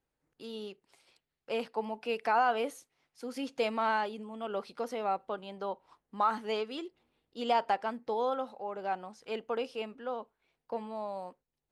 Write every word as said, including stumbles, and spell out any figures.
y es como que cada vez su sistema inmunológico se va poniendo más débil y le atacan todos los órganos. Él, por ejemplo, como